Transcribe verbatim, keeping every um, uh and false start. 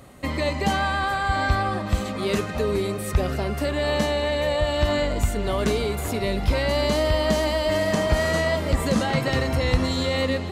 Երբ դու ինձ կխնդրես նորից սիրել քեզ, բայց արդեն երբ